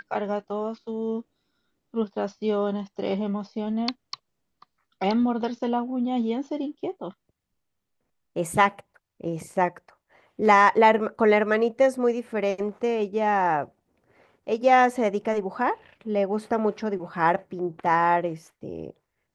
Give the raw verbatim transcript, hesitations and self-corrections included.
carga toda su frustración, estrés, emociones en morderse las uñas y en ser inquieto. Exacto, exacto. La, la herma- con la hermanita es muy diferente. Ella, ella se dedica a dibujar, le gusta mucho dibujar, pintar, este,